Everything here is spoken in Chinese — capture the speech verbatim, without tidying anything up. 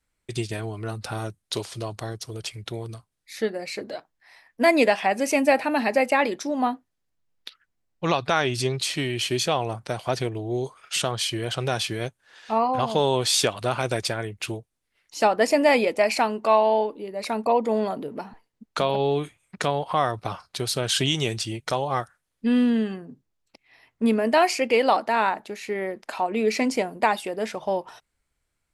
这几年我们让他做辅导班儿做的挺多呢。是的，是的。那你的孩子现在他们还在家里住吗？我老大已经去学校了，在滑铁卢上学上大学，然哦，后小的还在家里住。小的现在也在上高，也在上高中了，对吧？也快。高高二吧，就算十一年级，高二。嗯，你们当时给老大就是考虑申请大学的时候，